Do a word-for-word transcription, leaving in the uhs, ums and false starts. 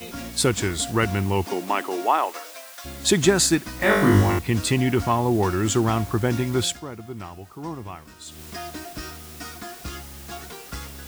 such as Redmond local Michael Wilder, suggests that everyone continue to follow orders around preventing the spread of the novel coronavirus.